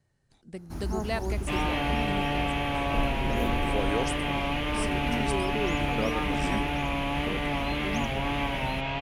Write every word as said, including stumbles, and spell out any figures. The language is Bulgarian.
Да, да го гледат как се изглежда. Това е още.